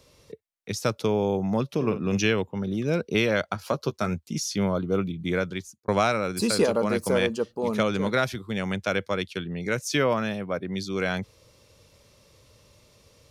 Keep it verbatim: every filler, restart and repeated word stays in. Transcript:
È stato molto lo longevo come leader e ha fatto tantissimo a livello di di raddriz provare a Sì, raddrizzare sì, il a Giappone raddrizzare il come il calo Giappone, certo. demografico, quindi aumentare parecchio l'immigrazione, varie misure an